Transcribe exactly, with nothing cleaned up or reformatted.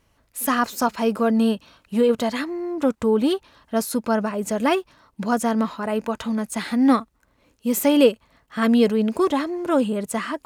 साफसफाइ गर्ने यो एउटा राम्रो टोली र सुपरभाइजरलाई बजारमा हराइपठाउन चाहन्नँ। यसैले हामीहरू यिनको राम्रो हेरचाह